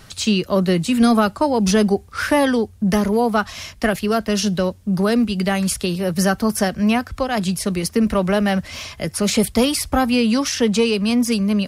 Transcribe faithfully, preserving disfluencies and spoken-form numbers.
Ci od Dziwnowa, Kołobrzegu, Chelu, Darłowa. Trafiła też do Głębi Gdańskiej w Zatoce. Jak poradzić sobie z tym problemem? Co się w tej sprawie już dzieje? Między innymi